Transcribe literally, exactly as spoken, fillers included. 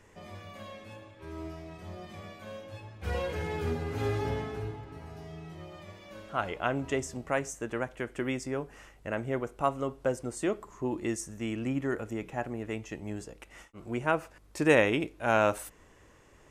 Hi, I'm Jason Price, the director of Theresio, and I'm here with Pavlo Beznosyuk, who is the leader of the Academy of Ancient Music. We have today uh,